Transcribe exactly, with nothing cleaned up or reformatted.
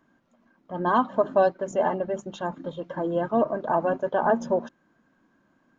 Danach verfolgte sie eine wissenschaftliche Karriere und arbeitete als Hochschulprofessorin.